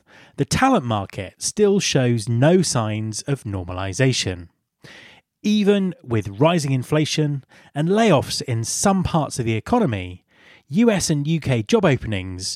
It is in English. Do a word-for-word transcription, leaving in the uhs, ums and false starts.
the talent market still shows no signs of normalisation. Even with rising inflation and layoffs in some parts of the economy, U S and U K job openings